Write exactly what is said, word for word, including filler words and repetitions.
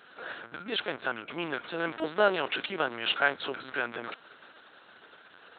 mieszkańcami gminy celem poznania oczekiwań mieszkańców względem